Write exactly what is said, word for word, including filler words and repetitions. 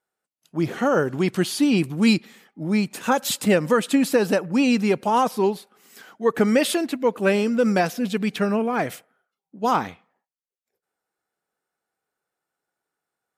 We heard, we perceived, we, we touched him. Verse two says that we, the apostles, were commissioned to proclaim the message of eternal life. Why?